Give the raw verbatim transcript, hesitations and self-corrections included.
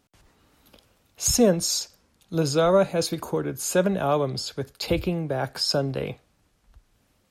Since, Lazzara has recorded seven albums with Taking Back Sunday.